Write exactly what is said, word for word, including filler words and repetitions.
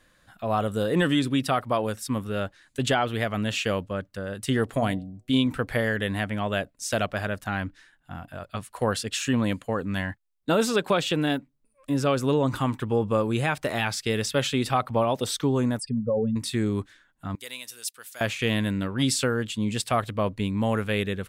a lot of the interviews we talk about with some of the, the jobs we have on this show. But uh, to your point, being prepared and having all that set up ahead of time, uh, of course, extremely important there. Now, this is a question that is always a little uncomfortable, but we have to ask it, especially you talk about all the schooling that's going to go into um, getting into this profession and the research, and you just talked about being motivated. Of